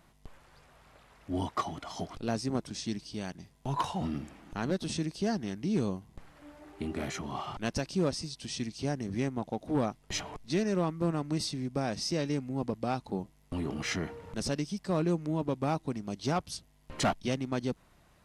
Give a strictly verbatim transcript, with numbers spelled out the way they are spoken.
lazima tushirikiane. Ambia tushirikiane, ndio. Natakiwa sisi tushirikiane vyema kwa kuwa general ambaye unamwishi vibaya si aliyemuua babako. Na sadikika waliomuua babako ni majabs, yani majab